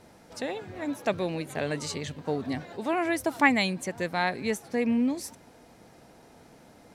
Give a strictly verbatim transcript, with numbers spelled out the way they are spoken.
Więc to był mój cel na dzisiejsze popołudnie. Uważam, że jest to fajna inicjatywa. Jest tutaj mnóstwo